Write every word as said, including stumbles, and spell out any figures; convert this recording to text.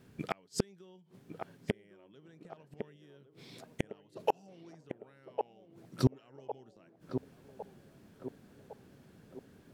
I was single, and I'm living in California, and I was always around. I rode motorcycles.